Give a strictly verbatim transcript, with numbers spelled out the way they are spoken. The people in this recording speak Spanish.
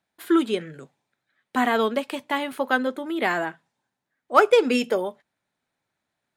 fluyendo. ¿Para dónde es que estás enfocando tu mirada? Hoy te invito